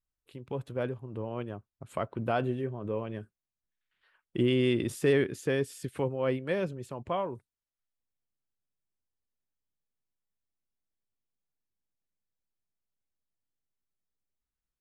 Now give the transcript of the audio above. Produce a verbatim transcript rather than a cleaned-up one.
aqui em Porto Velho, Rondônia, a Faculdade de Rondônia. E você você se formou aí mesmo, em São Paulo?